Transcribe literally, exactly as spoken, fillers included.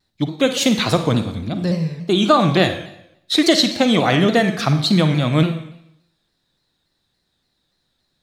육백오십오 건이거든요. 네. 근데 이 가운데 실제 집행이 완료된 감치 명령은